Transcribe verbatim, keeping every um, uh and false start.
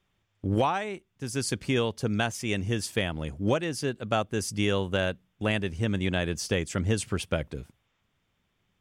Why does this appeal to Messi and his family? What is it about this deal that landed him in the United States from his perspective?